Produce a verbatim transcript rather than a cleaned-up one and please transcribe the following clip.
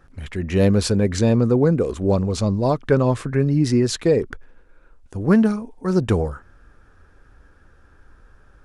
Mister Jameson examined the windows. One was unlocked and offered an easy escape. The window or the door?